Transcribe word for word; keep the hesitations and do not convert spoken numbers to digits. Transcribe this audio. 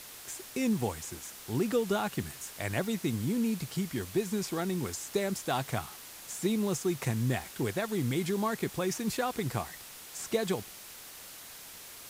invoices, legal documents, and everything you need to keep your business running with Stamps dot com. Seamlessly connect with every major marketplace and shopping cart. Schedule